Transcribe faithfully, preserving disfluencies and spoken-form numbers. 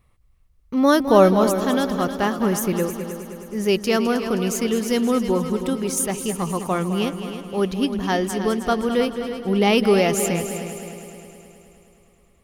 মই কৰ্মস্থানত হতাশ হৈছিলো যেতিয়া মই শুনিছিলো যে মোৰ বহুতো বিশ্বাসী সহকৰ্মীয়ে অধিক ভাল জীৱন পাবলৈ ওলাই গৈ আছে।